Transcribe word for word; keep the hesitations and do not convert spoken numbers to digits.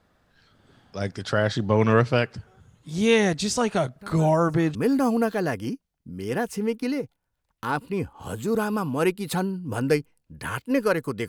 Like the trashy boner effect? Yeah, just like a garbage. Mail नहुनका लागि मेरा छिमेकीले आफ्नी हजुरआमा मरेकी छन् भन्दै ढाट्ने गरेको देख